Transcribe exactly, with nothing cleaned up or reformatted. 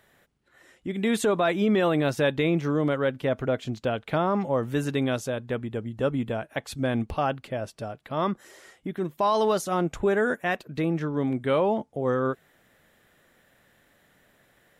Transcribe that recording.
You can do so by emailing us at dangerroom at redcat productions dot com or visiting us at w w w dot x men podcast dot com. You can follow us on Twitter at dangerroomgo or